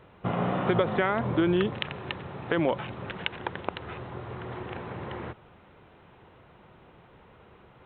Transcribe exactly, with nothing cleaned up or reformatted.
Sébastien, Denis et moi.